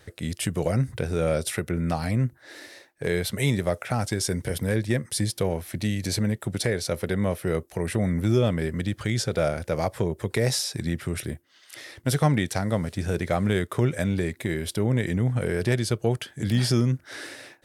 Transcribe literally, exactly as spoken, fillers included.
i Thyborøn, der hedder Triple Nine, øh, som egentlig var klar til at sende personalet hjem sidste år, fordi det simpelthen ikke kunne betale sig for dem at føre produktionen videre med, med de priser, der, der var på, på gas lige pludselig. Men så kom de i tanke om, at de havde det gamle kulanlæg stående endnu, og det har de så brugt lige siden.